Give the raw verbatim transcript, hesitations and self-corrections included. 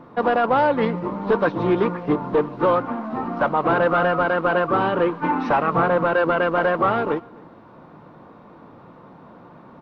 Воровали, все тащили к себе взор. Самовары, вары, вары, вары, вары, шаровары, вары, вары, вары, вары.